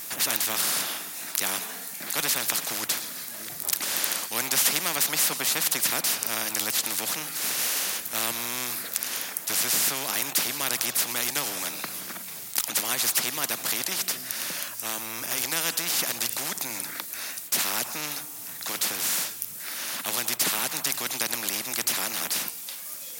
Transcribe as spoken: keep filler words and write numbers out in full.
ist einfach, ja, Gott ist einfach gut. Und das Thema, was mich so beschäftigt hat äh, in den letzten Wochen, ähm, das ist so ein Thema, da geht es um Erinnerungen. Und zwar ist das Thema der Predigt, ähm, erinnere dich an die guten Taten Gottes. Auch an die Taten, die Gott in deinem Leben getan hat.